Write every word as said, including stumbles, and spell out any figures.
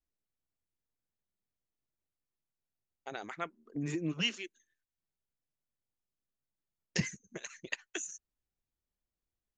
انا ما احنا نضيف.